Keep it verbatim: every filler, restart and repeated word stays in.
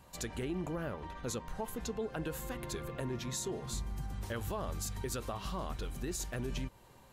to gain ground as a profitable and effective energy source. Ervans is at the heart of this energy